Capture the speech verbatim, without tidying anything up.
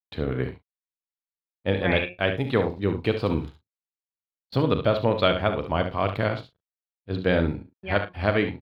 opportunity. And and I, Right. I think you'll you'll get some some of the best moments I've had with my podcast has been Yeah. ha- having